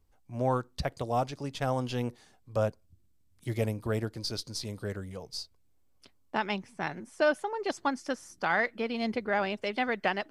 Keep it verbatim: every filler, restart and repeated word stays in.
more technologically challenging, but you're getting greater consistency and greater yields. That makes sense. So if someone just wants to start getting into growing, if they've never done it